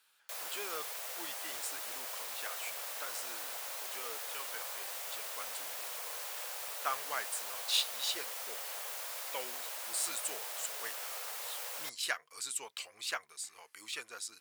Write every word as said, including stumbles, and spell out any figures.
我觉得不一定是一路空下去，但是我觉得听众朋友可以先关注一点，就是说，呃，当外资哦期现货都不是做所谓的逆向，而是做同向的时候，比如现在是